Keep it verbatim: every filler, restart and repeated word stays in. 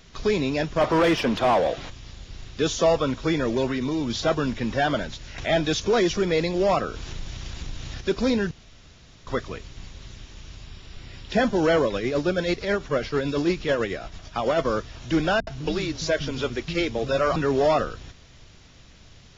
Cleaning and preparation towel. This solvent cleaner will remove stubborn contaminants and displace remaining water. The cleaner quickly. Temporarily eliminate air pressure in the leak area. However, do not bleed sections of the cable that are underwater.